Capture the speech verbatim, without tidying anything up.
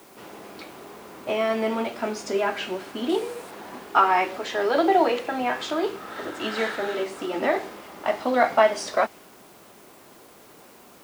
And then when it comes to the actual feeding, I push her a little bit away from me actually, because it's easier for me to see in there. I pull her up by the scruff.